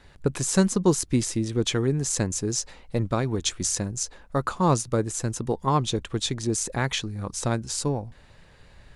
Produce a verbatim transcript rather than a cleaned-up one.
But the sensible species which are in the senses, and by which we sense, are caused by the sensible object which exists actually outside the soul.